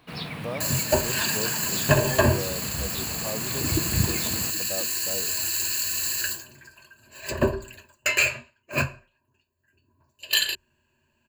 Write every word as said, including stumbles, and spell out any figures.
But this book is only read as a positive education about science.